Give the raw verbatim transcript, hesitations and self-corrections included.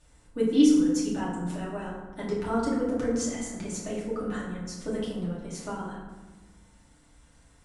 With these words he bade them farewell, and departed with the princess and his faithful companions for the kingdom of his father.